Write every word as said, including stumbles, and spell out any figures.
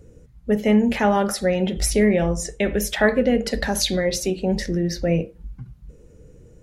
Within Kellogg's range of cereals, it was targeted to customers seeking to lose weight.